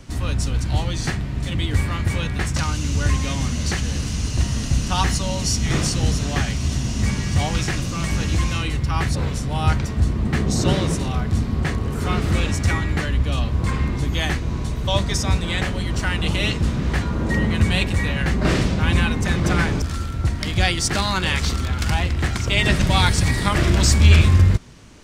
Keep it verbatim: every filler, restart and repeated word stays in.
foot, so it's always going to be your front foot that's telling you where to go on this trip. Top soles and soles alike. It's always in the front foot, even though your top sole is locked, your sole is locked, your front foot is telling you where to go. So again, focus on the end of what you're trying to hit. You're going to make it there nine out of ten times. You got your stalling action down, right? Skate at the box at a comfortable speed.